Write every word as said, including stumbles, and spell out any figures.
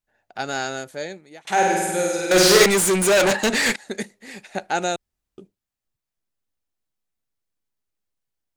انا انا فاهم يا حارس، رجعني الزنزانة. انا